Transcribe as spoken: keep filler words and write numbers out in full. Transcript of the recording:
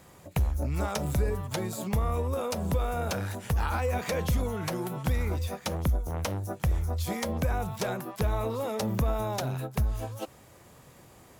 Навек без малого, а я хочу любить тебя до талого.